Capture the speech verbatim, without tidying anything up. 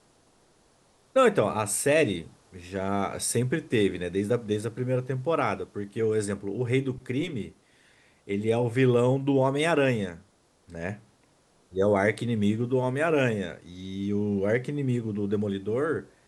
Não, então, a série já sempre teve, né? Desde a, desde a primeira temporada. Porque, o exemplo, o Rei do Crime, ele é o vilão do Homem-Aranha, né? E é o arqui-inimigo do Homem-Aranha. E o arqui-inimigo do Demolidor